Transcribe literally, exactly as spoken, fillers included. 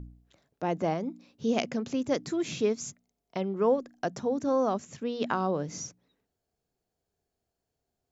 By then, he had completed two shifts and rowed a total of three hours.